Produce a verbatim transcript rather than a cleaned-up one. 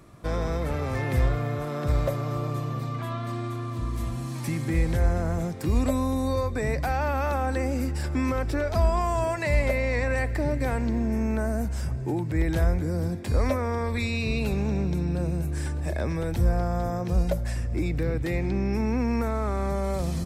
Tibena turu obe ale mata one rekaganna obe langa tamavinna hamadama ida denna